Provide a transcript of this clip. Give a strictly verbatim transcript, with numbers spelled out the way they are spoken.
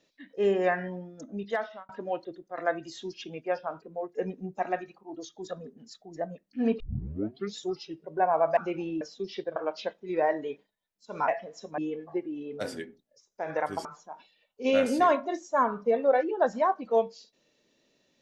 E, mm, mi piace anche molto, tu parlavi di sushi, mi piace anche molto, eh, mi- parlavi di crudo, scusami, scusami, mi piace molto il sushi, il problema, vabbè, devi il sushi per farlo a certi livelli, insomma, è che insomma devi, devi, Eh mm, sì, spendere sì, sì. abbastanza. E, Eh no, sì. interessante, allora io l'asiatico.